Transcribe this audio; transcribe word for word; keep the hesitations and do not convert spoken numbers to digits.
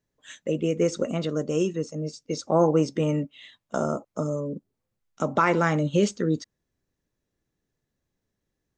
They did this with Angela Davis, and it's it's always been a a, a byline in history.